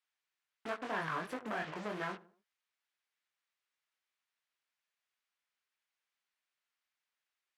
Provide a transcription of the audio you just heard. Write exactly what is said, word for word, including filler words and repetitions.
Nó có đòi hỏi sức bền của mình hông?